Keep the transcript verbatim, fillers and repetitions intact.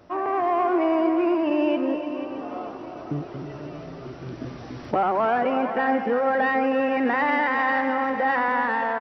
وورث سليمان